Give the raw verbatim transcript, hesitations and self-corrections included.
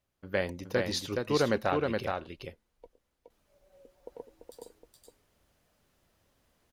Vendita, Vendita di strutture, di strutture metalliche. metalliche.